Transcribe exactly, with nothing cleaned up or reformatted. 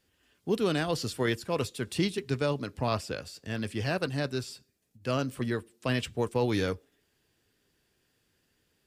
We'll do analysis for you. It's called a strategic development process. And if you haven't had this done for your financial portfolio,